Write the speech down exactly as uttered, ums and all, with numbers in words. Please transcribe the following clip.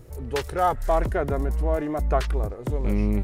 do kraja parka da me tvoja ima takla, razumeš? Mm.